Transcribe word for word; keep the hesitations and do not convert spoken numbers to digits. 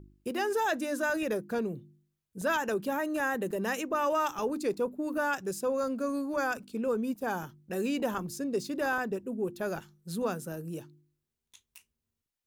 Idan za a je Zaria daga Kano, za a ɗauki hanya daga Na'ibawa a wuce ta Kura da sauran garuruwa kilomita ɗari da hamsin da shida da ɗigo tara zuwa Zaria.